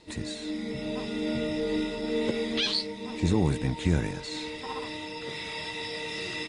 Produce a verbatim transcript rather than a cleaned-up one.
She's always been curious.